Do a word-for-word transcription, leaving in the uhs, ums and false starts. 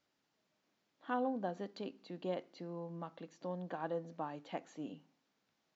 How Long Does IT Take to get to Mugliston Gardens By Taxi